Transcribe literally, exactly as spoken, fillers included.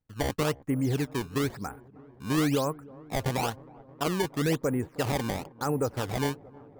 जब तिमीहरूको देशमा न्युयोर्क अथवा अन्य कुनै पनि शहरमा आउँदछ भने